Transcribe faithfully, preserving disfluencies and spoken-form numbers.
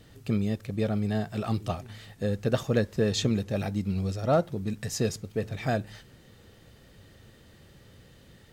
كميات كبيرة من الأمطار. تدخلات شملت العديد من الوزارات وبالأساس بطبيعة الحال